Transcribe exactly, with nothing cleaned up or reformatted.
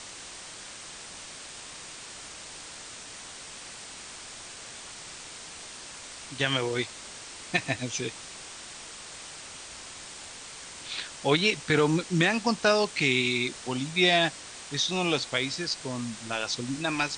Ya me voy. Sí. Oye, pero me me han contado que Bolivia es uno de los países con la gasolina más